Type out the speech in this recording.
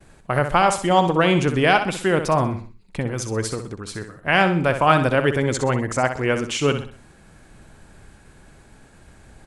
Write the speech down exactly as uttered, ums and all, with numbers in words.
I have passed beyond the range of the atmosphere, Tom, came his voice over the receiver, and I find that everything is going exactly as it should.